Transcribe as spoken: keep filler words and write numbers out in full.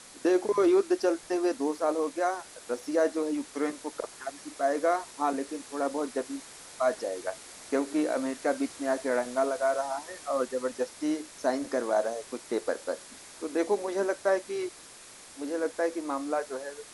देखो, युद्ध चलते हुए दो साल हो गया। रसिया जो है यूक्रेन को कब्जा नहीं पाएगा, हाँ, लेकिन थोड़ा बहुत जमीन पा जाएगा, क्योंकि अमेरिका बीच में आके अड़ंगा लगा रहा है और जबरदस्ती साइन करवा रहा है कुछ पेपर पर। तो देखो, मुझे लगता है कि मुझे लगता है कि मामला जो है